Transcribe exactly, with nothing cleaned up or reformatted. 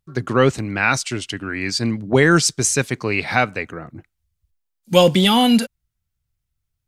the growth in master's degrees, and where specifically have they grown? Well, beyond